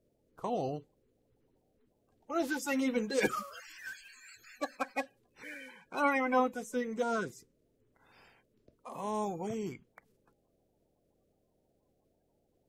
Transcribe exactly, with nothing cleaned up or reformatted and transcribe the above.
Coal? What does this thing even do? I don't even know what this thing does. Oh, wait.